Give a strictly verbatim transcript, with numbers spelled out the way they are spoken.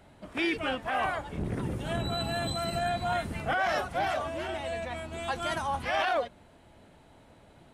People power! Help! Help! I'll get it off. Help!